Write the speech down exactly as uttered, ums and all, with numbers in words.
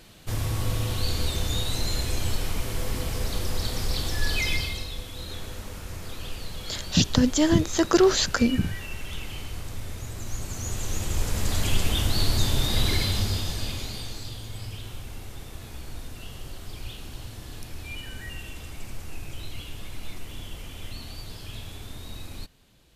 Что делать с загрузкой?